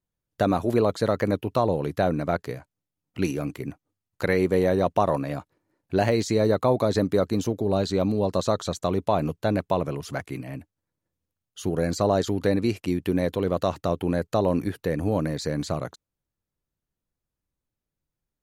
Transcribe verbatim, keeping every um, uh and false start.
Tämä huvilaksi rakennettu talo oli täynnä väkeä. Liiankin. Kreivejä ja paroneja. Läheisiä ja kaukaisempiakin sukulaisia muualta Saksasta oli painut tänne palvelusväkineen. Suureen salaisuuteen vihkiytyneet olivat ahtautuneet talon yhteen huoneeseen saadakseen